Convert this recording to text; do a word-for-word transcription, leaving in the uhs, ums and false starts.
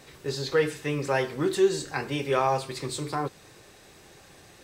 This is great for things like routers and D V Rs, which can sometimes